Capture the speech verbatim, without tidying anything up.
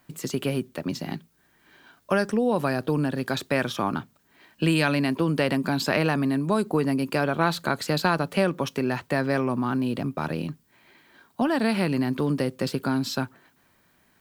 itsesi kehittämiseen. Olet luova ja tunnerikas persoona. Liiallinen tunteiden kanssa eläminen voi kuitenkin käydä raskaaksi ja saatat helposti lähteä vellomaan niiden pariin. Ole rehellinen tunteittesi kanssa